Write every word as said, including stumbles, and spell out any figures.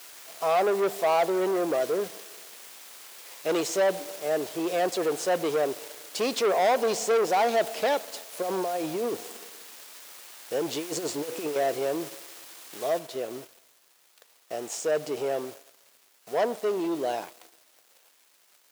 honor your father and your mother. And he said, and he answered and said to him, Teacher, all these things I have kept from my youth. Then Jesus, looking at him, loved him, and said to him, One thing you lack.